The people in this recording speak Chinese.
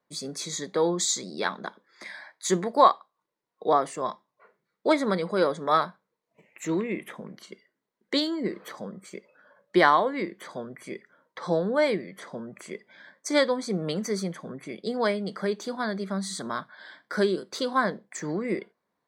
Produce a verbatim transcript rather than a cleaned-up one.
行其实都是一样的。只不过我要说，为什么你会有什么主语从句、宾语从句、表语从句、同位语从句，这些东西名词性从句，因为你可以替换的地方是什么？可以替换主语，